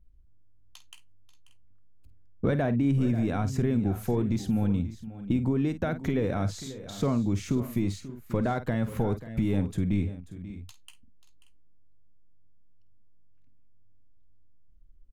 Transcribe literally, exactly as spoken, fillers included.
Weather dey heavy as rain go fall this morning. E go later clear as sun go show face for that kind four p m today.